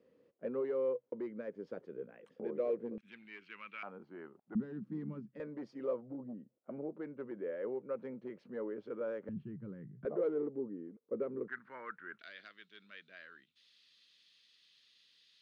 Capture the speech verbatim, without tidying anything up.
I know your big night is Saturday night. Oh, the Dolphin Gymnasium at Arnesville. The very famous N B C Love Boogie. I'm hoping to be there. I hope nothing takes me away so that I can shake a leg. I do a little boogie, but I'm looking forward to it. I have it in my diary.